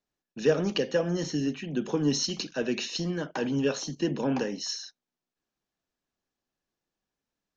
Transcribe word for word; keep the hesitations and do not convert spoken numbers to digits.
Wernick a terminé ses études de premier cycle avec Finn à l'université Brandeis.